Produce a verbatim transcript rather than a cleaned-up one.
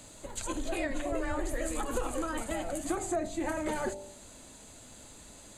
Just said she had an hour.